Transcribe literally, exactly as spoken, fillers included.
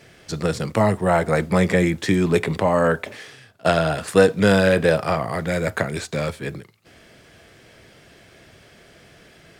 So listen, punk rock like Blink one eighty-two, Linkin Park, uh, Slipknot, uh, all that, that kind of stuff. And